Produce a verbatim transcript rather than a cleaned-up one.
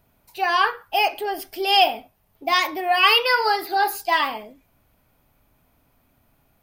It was clear that the rhino was hostile.